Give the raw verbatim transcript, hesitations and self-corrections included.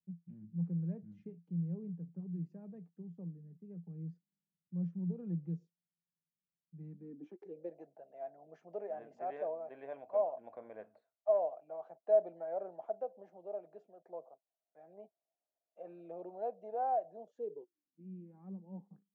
مم. مكملات مم. شيء كيميائي انت بتاخده يساعدك توصل لنتيجة كويسة، مش مضر للجسم ب- ب- بشكل كبير جدا يعني، ومش مضر دي, يعني دي, ساعات اللي هي- لو دي اللي هي المكم... اه المكملات. اه لو اخدتها بالمعيار المحدد مش مضرة للجسم اطلاقا، فاهمني. الهرمونات دي بقى دي مصيبة، دي عالم اخر.